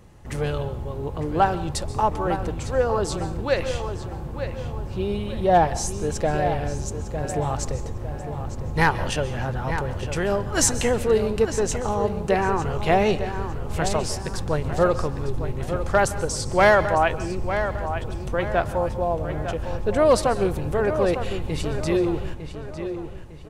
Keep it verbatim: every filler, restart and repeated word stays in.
Drill will allow you to operate the drill as you wish. He, yes, this guy has, this guy has lost it. Now I'll show you how to operate the drill. Listen carefully and get this all down, okay? First I'll explain vertical movement. If you press the square button, just break that fourth wall, won't you? The drill will start moving vertically if you do, if you do,